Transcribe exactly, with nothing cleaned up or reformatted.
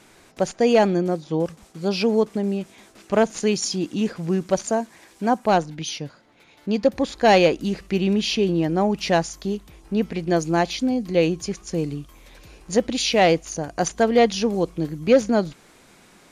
постоянный надзор за животными в процессе их выпаса на пастбищах, не допуская их перемещения на участки, не предназначенные для этих целей. Запрещается оставлять животных без надзора